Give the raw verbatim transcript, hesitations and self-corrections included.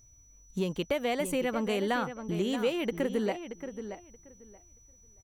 என்கிட்ட வேலை செய்யறவங்க எல்லாம் லீவே எடுக்கிறது இல்ல.